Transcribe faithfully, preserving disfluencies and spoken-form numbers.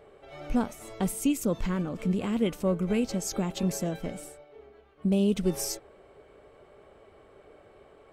Plus, a seesaw panel can be added for a greater scratching surface. Made with